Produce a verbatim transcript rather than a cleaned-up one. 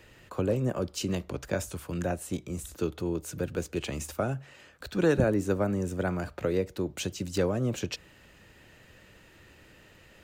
Kolejny odcinek podcastu Fundacji Instytutu Cyberbezpieczeństwa, który realizowany jest w ramach projektu Przeciwdziałanie przyczynom